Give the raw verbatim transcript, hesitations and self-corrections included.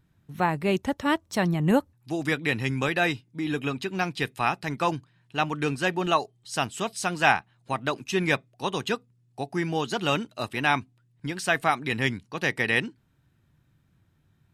và gây thất thoát cho nhà nước. Vụ việc điển hình mới đây bị lực lượng chức năng triệt phá thành công là một đường dây buôn lậu, sản xuất xăng giả, hoạt động chuyên nghiệp, có tổ chức, có quy mô rất lớn ở phía Nam. Những sai phạm điển hình có thể kể đến: